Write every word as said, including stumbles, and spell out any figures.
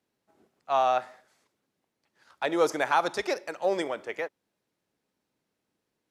uh, I knew I was going to have a ticket and only one ticket.